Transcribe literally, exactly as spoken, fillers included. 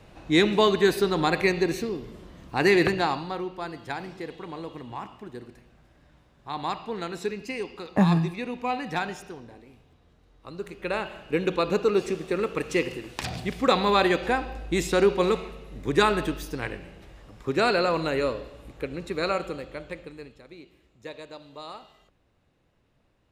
ఏం బాగు చేస్తుందో మనకేం తెలుసు. అదేవిధంగా అమ్మ రూపాన్ని ధ్యానించేటప్పుడు మనలో కొన్ని మార్పులు జరుగుతాయి. ఆ మార్పులను అనుసరించి ఒక ఆ దివ్య రూపాలని ధ్యానిస్తూ ఉండాలి. అందుకు ఇక్కడ రెండు పద్ధతుల్లో చూపించడంలో ప్రత్యేకత ఇది. ఇప్పుడు అమ్మవారి యొక్క ఈ స్వరూపంలో భుజాలను చూపిస్తున్నాడండి. భుజాలు ఎలా ఉన్నాయో ఇక్కడ నుంచి వేలాడుతున్నాయి, కంఠం క్రింద నుంచి. అవి జగదంబ